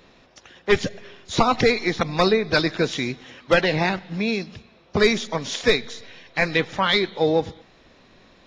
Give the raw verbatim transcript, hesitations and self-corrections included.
It's, satay is a Malay delicacy where they have meat placed on sticks and they fry it over